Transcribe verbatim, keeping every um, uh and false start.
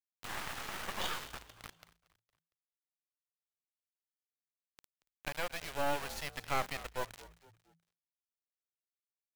I know that you've all received a copy of the book.